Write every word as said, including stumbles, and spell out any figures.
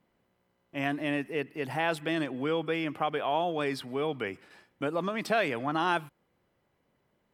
And, and it, it, it has been, it will be, and probably always will be. But let me tell you, when I've